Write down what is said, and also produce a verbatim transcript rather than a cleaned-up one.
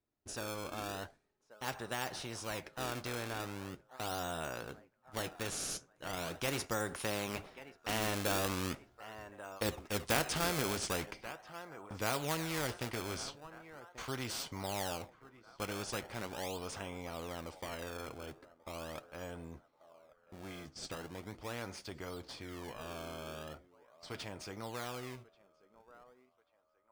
So, uh, after that, she's like, oh, I'm doing, um, uh, like this, uh, Gettysburg thing, and, um, at, at that time, it was like, that one year, I think it was pretty small, but it was like kind of all of us hanging out around the fire, like, uh, and we started making plans to go to, uh, Switch Hand Signal Rally,